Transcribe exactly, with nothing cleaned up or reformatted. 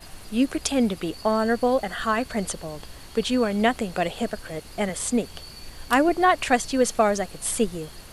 You pretend to be honorable and high-principled, but you are nothing but a hypocrite and a sneak. I would not trust you as far as I could see you.